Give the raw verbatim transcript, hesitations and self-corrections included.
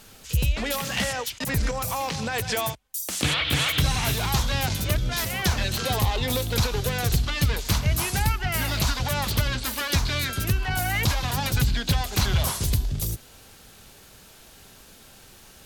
We on the air, we's going all night, y'all. Stella, are you out there? Yes, I am. And Stella, are you listening to the world's famous? And you know that. You listen to the world's famous Supreme Team? You know it. Stella, who is this you talking to, though?